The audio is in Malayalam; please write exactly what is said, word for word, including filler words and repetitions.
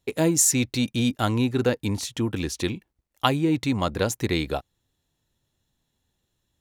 എ.ഐ.സി.ടി.ഇ അംഗീകൃത ഇൻസ്റ്റിറ്റ്യൂട്ട് ലിസ്റ്റിൽ ഐഐടി മദ്രാസ് തിരയുക.